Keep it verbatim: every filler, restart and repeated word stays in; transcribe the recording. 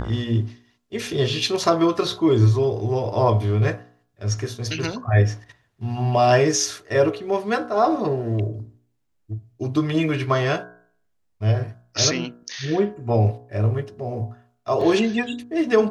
E, enfim, a gente não sabe outras coisas, ó- ó- óbvio, né? As questões Uhum. pessoais. Mas era o que movimentava o, o domingo de manhã, né? Era Sim. muito bom, era muito bom. Ah, hoje em dia a gente perdeu um